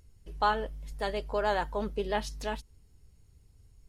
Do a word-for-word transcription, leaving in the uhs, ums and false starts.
La nave principal está decorada con pilastras